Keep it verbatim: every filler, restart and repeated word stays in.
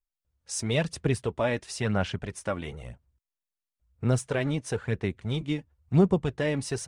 Смерть приступает все наши представления. На страницах этой книги мы попытаемся